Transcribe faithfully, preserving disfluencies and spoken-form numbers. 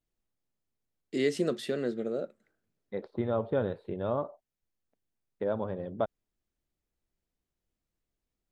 Y es sin opciones, ¿verdad? Es sin opciones, si no, quedamos en empate.